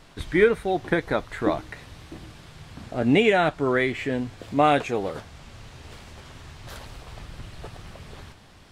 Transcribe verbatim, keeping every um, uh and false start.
This beautiful pickup truck. A neat operation, modular.